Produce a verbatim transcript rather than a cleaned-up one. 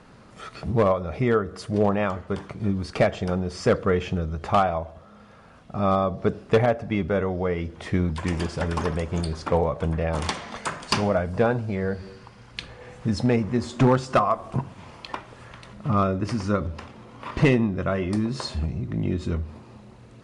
well, here it's worn out, but it was catching on this separation of the tile. Uh, but there had to be a better way to do this other than making this go up and down. So what I've done here is made this doorstop. Uh, this is a pin that I use. You can use a